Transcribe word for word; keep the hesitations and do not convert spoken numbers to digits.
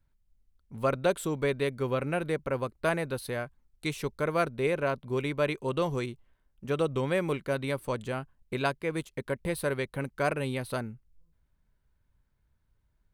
ਵਰਦਕ ਸੂਬੇ ਦੇ ਗਵਰਨਰ ਦੇ ਪ੍ਰਵਕਤਾ ਨੇ ਦੱਸਿਆ ਕਿ ਸ਼ੁੱਕਰਵਾਰ ਦੇਰ ਰਾਤ ਗੋਲੀਬਾਰੀ ਉਦੋਂ ਹੋਈ ਜਦੋਂ ਦੋਵੇਂ ਮੁਲਕਾਂ ਦੀਆਂ ਫੌਜਾਂ ਇਲਾਕੇ ਵਿੱਚ ਇਕੱਠੇ ਸਰਵੇਖਣ ਕਰ ਰਹੀਆਂ ਸਨ।